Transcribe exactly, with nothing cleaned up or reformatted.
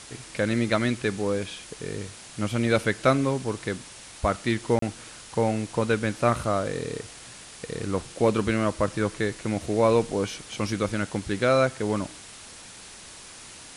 que anímicamente pues eh, nos han ido afectando, porque partir con, con, con desventaja eh, eh, los cuatro primeros partidos que, que hemos jugado pues son situaciones complicadas que bueno,